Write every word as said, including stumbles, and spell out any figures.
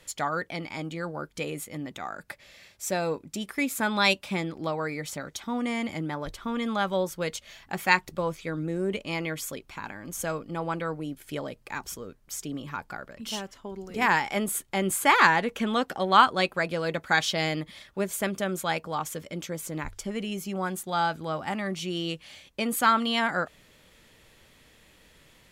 start and end your work days in the dark. So decreased sunlight can lower your serotonin and melatonin levels, which affect both your mood and your sleep patterns. So no wonder we feel like absolute steamy hot garbage. Yeah, totally. Yeah, and and SAD can look a lot like regular depression, with symptoms like loss of interest in activities you once loved, low energy, insomnia, or